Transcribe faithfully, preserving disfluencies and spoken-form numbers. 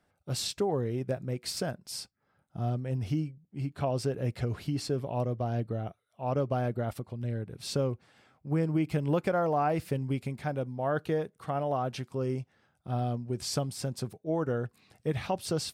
a story that makes sense. Um, and he he calls it a cohesive autobiogra- autobiographical narrative. So when we can look at our life and we can kind of mark it chronologically um, with some sense of order, it helps us